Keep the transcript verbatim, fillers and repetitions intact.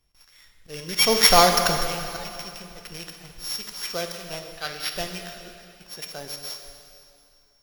The initial chart contains nine teaching techniques and six strengthening calisthenic exercises.